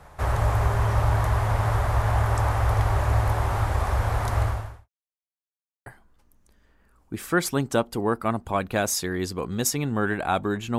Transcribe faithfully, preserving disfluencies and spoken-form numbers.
We first linked up to work on a podcast series about missing and murdered Aboriginal